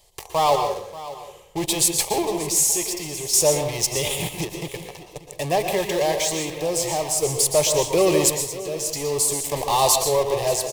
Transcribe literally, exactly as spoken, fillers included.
Prowler, which is totally sixties or seventies name. And that character actually does have some special abilities because he does steal a suit from Oscorp. It has